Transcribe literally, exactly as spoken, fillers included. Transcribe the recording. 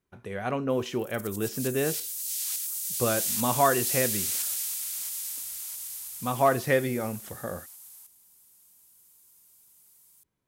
there. I don't know if she'll ever listen to this, but my heart is heavy. My heart is heavy um, for her.